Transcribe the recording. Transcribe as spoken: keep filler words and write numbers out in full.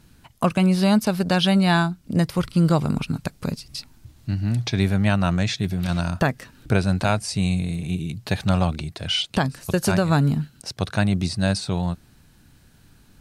organizująca wydarzenia networkingowe, można tak powiedzieć. Mhm, czyli wymiana myśli, wymiana tak. prezentacji i technologii też. Tak, spotkanie, zdecydowanie. Spotkanie biznesu.